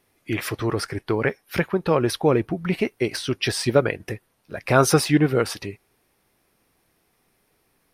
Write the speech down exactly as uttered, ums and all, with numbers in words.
Il futuro scrittore frequentò le scuole pubbliche e, successivamente, la Kansas University.